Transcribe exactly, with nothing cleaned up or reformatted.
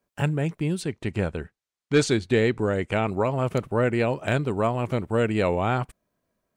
and make music together. This is Daybreak on Relevant Radio and the Relevant Radio app.